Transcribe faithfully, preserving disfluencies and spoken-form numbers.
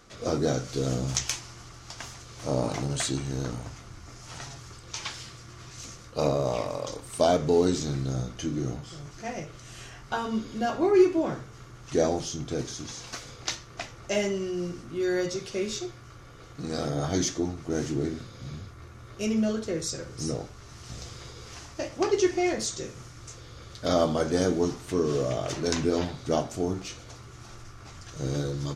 I got, uh, uh, let me see here, uh, five boys and uh, two girls. Okay. Um, now, where were you born? Galveston, Texas. And your education? Uh, high school, graduated. Mm-hmm. Any military service? No. Hey, what did your parents do? Uh, my dad worked for uh, Lindell Drop Forge, and my